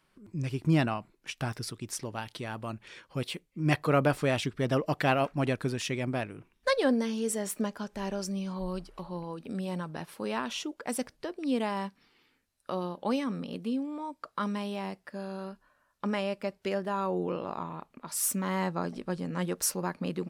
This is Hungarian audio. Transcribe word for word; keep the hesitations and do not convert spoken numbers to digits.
nekik milyen a státuszuk itt Szlovákiában, hogy mekkora befolyásuk például akár a magyar közösségen belül? Nagyon nehéz ezt meghatározni, hogy, hogy milyen a befolyásuk. Ezek többnyire ö, olyan médiumok, amelyek, ö, amelyeket például a, a es em e, vagy, vagy a nagyobb szlovák médium